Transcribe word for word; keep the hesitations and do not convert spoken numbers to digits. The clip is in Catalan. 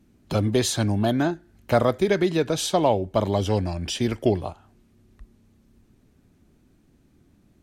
També s'anomena carretera vella de Salou per la zona on circula.